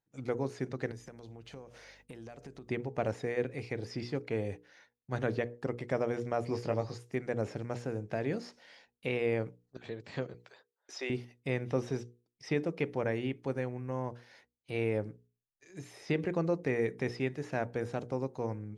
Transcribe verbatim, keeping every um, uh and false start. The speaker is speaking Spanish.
Luego siento que necesitamos mucho el darte tu tiempo para hacer ejercicio que, bueno, ya creo que cada vez más los trabajos tienden a ser más sedentarios. Eh, Definitivamente. sí, entonces siento que por ahí puede uno, eh, siempre y cuando te, te sientes a pensar todo con,